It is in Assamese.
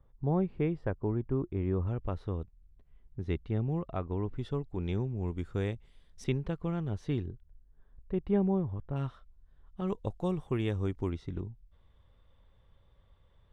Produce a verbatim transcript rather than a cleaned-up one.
মই সেই চাকৰিটো এৰি অহাৰ পাছত যেতিয়া মোৰ আগৰ অফিচৰ কোনেও মোৰ বিষয়ে চিন্তা কৰা নাছিল তেতিয়া মই হতাশ আৰু অকলশৰীয়া হৈ পৰিছিলোঁ।